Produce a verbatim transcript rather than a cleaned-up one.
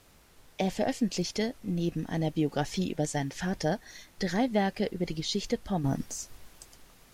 Er veröffentlichte neben einer Biographie über seinen Vater drei Werke über die Geschichte Pommerns.